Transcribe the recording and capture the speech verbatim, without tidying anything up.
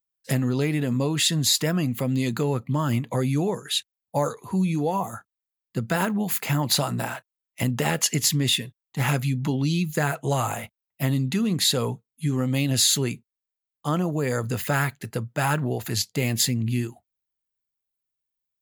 and related emotions stemming from the egoic mind are yours, are who you are. The bad wolf counts on that, and that's its mission, to have you believe that lie, and in doing so, you remain asleep, unaware of the fact that the bad wolf is dancing you.